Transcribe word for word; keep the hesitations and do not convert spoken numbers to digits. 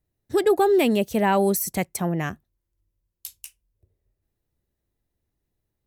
huɗu gwamnan ya kirawo su tattauna.